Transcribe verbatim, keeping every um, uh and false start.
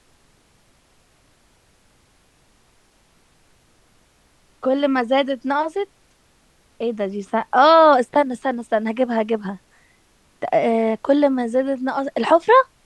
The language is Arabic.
كل ما زادت نقصت. ايه ده؟ دي سا... اه استنى استنى استنى، هجيبها هجيبها. آه كل ما زادت نقص الحفرة.